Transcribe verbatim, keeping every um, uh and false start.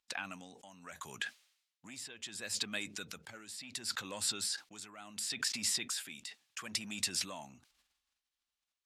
animal on record. Researchers estimate that the Perucetus colossus was around sixty-six feet, twenty meters long.